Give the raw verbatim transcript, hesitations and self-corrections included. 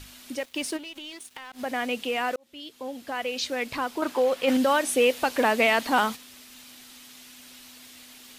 जबकि सुली deals app बनाने के आरोपी ओंकारेश्वर ठाकुर को इंदौर से पकड़ा गया था।